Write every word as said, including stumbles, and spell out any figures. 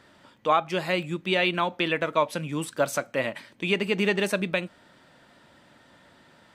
तो आप जो है यूपीआई नाउ पे लेटर का ऑप्शन यूज कर सकते हैं। तो ये देखिए धीरे धीरे सभी बैंक